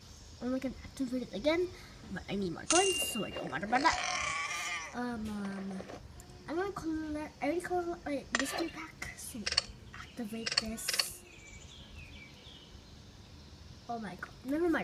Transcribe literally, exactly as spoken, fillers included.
I'm gonna activate it again, but I need more coins, so I don't want about that. Um, um I'm gonna collect. I already collected this three pack, so activate this. Oh my god! Never mind.